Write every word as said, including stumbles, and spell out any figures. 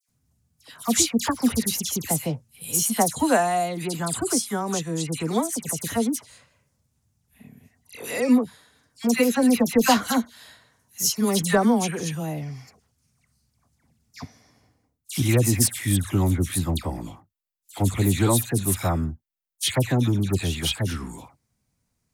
En plus, j'ai pas compris tout de suite ce qui se passait. Et si ça se trouve, elle lui a dit un truc aussi, hein. Moi, je, j'étais loin, ça s'est passé très vite. Et mon, mon téléphone ne capte pas. Sinon, évidemment, j'aurais... Il y a des excuses que l'on ne veut plus entendre. Contre les violences faites aux femmes, chacun de nous doit agir chaque jour.